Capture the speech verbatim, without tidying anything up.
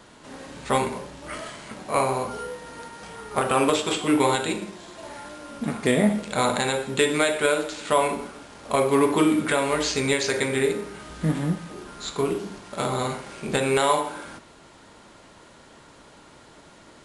From uh, uh, Don Bosco School, Guwahati. Okay. Uh, and I did my twelfth from uh, Gurukul Grammar Senior Secondary mm-hmm. School. Uh, then now